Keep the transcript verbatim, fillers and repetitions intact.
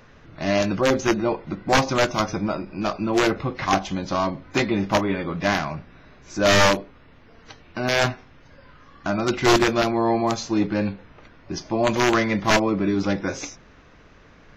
And the Braves, said no, the Boston Red Sox have not, not, nowhere to put Kotchman, so I'm thinking he's probably going to go down. So, eh, another trade deadline we're almost sleeping. His phones were ringing probably, but it was like this.